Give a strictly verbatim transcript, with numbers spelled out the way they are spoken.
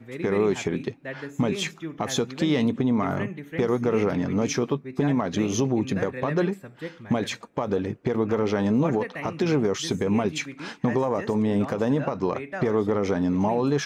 В первую очередь. Мальчик, а все-таки я не понимаю. Первый горожанин. Ну а что тут понимать? Зубы у тебя падали? Мальчик, падали. Первый горожанин. Ну вот, а ты живешь себе, мальчик. Но голова-то у меня никогда не падала. Первый горожанин. Мало ли